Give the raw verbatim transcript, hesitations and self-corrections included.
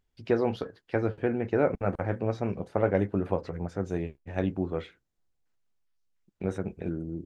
في كذا مس... كذا فيلم كده انا بحب مثلا اتفرج عليه كل فتره، يعني مثلا زي هاري بوتر مثلا.